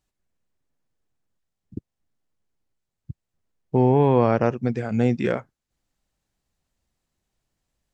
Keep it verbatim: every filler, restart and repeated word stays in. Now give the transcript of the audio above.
O, are are में ध्यान नहीं दिया।